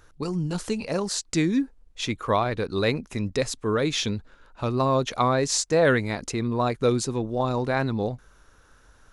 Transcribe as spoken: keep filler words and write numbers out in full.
"Will nothing else do?" she cried at length in desperation, her large eyes staring at him like those of a wild animal.